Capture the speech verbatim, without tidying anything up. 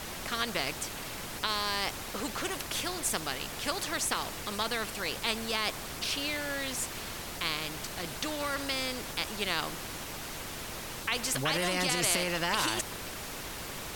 convict uh, who could have killed somebody, killed herself, a mother of three, and yet cheers and adornment, and, you know, I just, what I don't get it. What did Andrew say to that? He,